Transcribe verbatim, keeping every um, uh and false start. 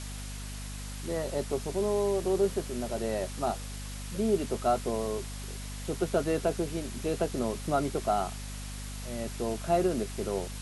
で、えっと、そこの労働施設の中で、まあ、ビールとか、あと、ちょっとした贅沢品、贅沢のつまみとか、えっと、買えるんですけど、